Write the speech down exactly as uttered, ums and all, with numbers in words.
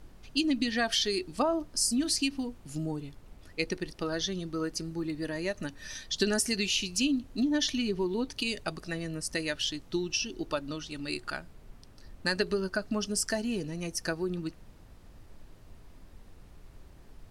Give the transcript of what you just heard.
и набежавший вал снес его в море. Это предположение было тем более вероятно, что на следующий день не нашли его лодки, обыкновенно стоявшие тут же у подножья маяка. Надо было как можно скорее нанять кого-нибудь